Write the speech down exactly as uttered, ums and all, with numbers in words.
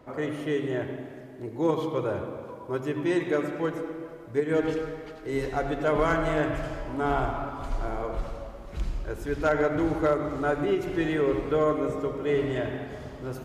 Крещение Господа. Но теперь Господь берет и обетование на э, Святаго Духа на весь период до наступления